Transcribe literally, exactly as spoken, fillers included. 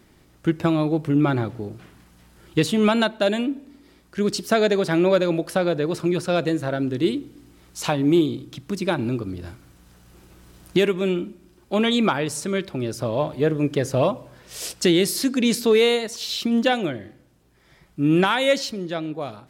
불평하고 불만하고 예수님 만났다는 그리고 집사가 되고 장로가 되고 목사가 되고 선교사가 된 사람들이 삶이 기쁘지가 않는 겁니다. 여러분 오늘 이 말씀을 통해서 여러분께서 예수 그리스도의 심장을 나의 심장과